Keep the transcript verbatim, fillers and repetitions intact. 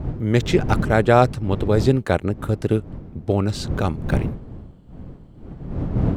مےٚ چھ اخراجات متوازن کرنہٕ خٲطرٕ بونس کم کرٕنۍ۔